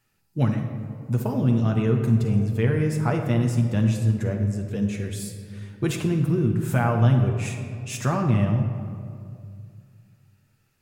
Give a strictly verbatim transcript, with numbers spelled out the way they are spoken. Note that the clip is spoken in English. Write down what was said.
Warning: the following audio contains various high fantasy Dungeons and Dragons adventures, which can include foul language, strong ale,